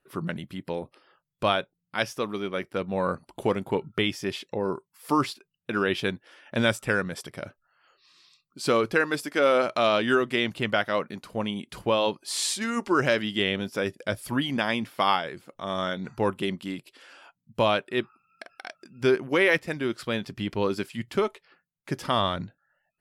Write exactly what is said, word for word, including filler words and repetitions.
for many people, but I still really like the more quote unquote base-ish or first iteration, and that's Terra Mystica. So Terra Mystica uh, Euro game came back out in twenty twelve. Super heavy game. It's a, a three ninety-five on Board Game Geek. But it, the way I tend to explain it to people is if you took Catan